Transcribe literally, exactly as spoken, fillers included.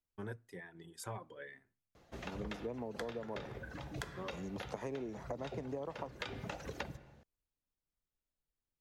بنات يعني صعبة يعني. انا بالنسبه لي الموضوع ده مرعب، اه. يعني مستحيل الاماكن دي اروحها.